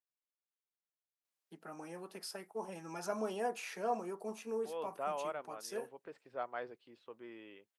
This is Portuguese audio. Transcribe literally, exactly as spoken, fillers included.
E pra amanhã eu vou ter que sair correndo. Mas amanhã eu te chamo e eu continuo esse Pô, papo da contigo, hora, pode mano. ser? Eu vou pesquisar mais aqui sobre